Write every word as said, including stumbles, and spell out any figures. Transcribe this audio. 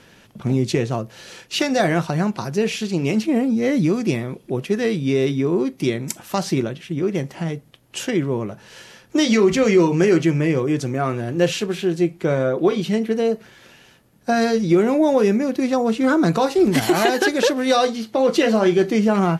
朋友介绍的。现代人好像把这事情，年轻人也有点，我觉得也有点 fussy 了，就是有点太脆弱了。那有就有，没有就没有，又怎么样呢？那是不是这个？我以前觉得，呃，有人问我有没有对象，我其实还蛮高兴的啊。这个是不是要帮我介绍一个对象啊？